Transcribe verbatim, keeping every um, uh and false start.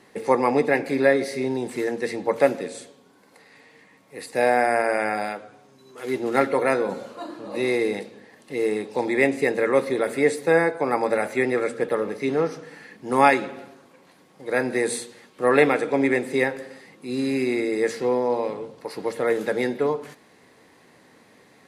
de forma muy tranquila y sin incidentes importantes. Está habiendo un alto grado de eh, convivencia entre el ocio y la fiesta, con la moderación y el respeto a los vecinos. No hay grandes problemas de convivencia y eso, por supuesto, el Ayuntamiento